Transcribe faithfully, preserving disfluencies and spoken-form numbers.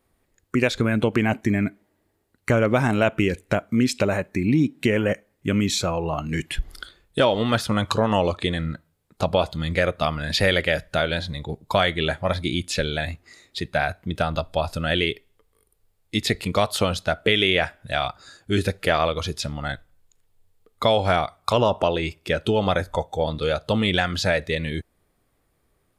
Pitäisikö meidän Topi Nättinen käydä vähän läpi, että mistä lähdettiin liikkeelle ja missä ollaan nyt? Joo, mun mielestä semmoinen kronologinen tapahtumien kertaaminen selkeyttää yleensä niin kuin kaikille, varsinkin itselleni, sitä, että mitä on tapahtunut. Eli itsekin katsoin sitä peliä ja yhtäkkiä alkoi sitten semmoinen kauhea kalapaliikki ja tuomarit kokoontui ja Tomi Lämsä ei tiennyt